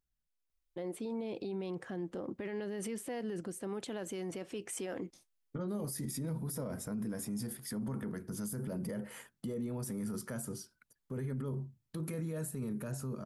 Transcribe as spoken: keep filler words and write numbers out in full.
en cine y me encantó, pero no sé si a ustedes les gusta mucho la ciencia ficción. No, no, sí, sí nos gusta bastante la ciencia ficción porque pues, nos hace plantear qué haríamos en esos casos. Por ejemplo, ¿tú qué harías en el caso?